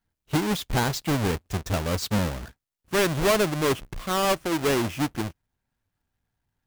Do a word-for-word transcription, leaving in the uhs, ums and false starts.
Here's Pastor Rick to tell us more. Friends, one of the most powerful ways you can